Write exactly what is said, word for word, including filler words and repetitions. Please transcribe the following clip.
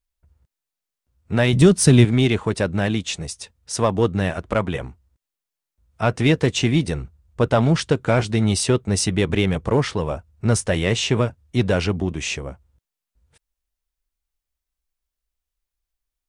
Найдется ли в мире хоть одна личность, свободная от проблем? Ответ очевиден, потому что каждый несет на себе бремя прошлого, настоящего и даже будущего.